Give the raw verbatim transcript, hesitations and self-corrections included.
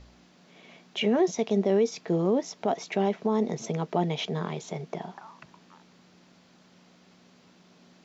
Jurong Secondary School, Sports Drive one and Singapore National Eye Centre.